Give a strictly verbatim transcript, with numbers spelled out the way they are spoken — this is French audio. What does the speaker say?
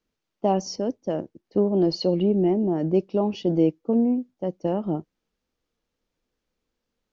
Tashot tourne sur lui-même, déclenche des commutateurs.